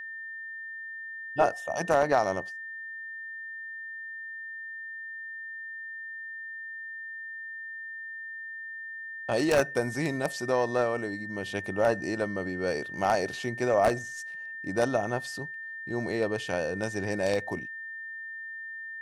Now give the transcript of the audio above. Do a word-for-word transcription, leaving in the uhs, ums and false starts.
لا ساعتها هاجي على نفسي. هي التنزيه النفسي ده والله هو اللي بيجيب مشاكل. الواحد ايه لما بيبقى قر- معاه قرشين كده وعايز يدلع نفسه، يوم ايه يا باشا نازل هنا ياكل.